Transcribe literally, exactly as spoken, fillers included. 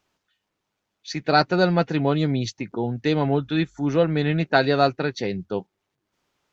Si tratta del matrimonio mistico, un tema molto diffuso almeno in Italia dal Trecento.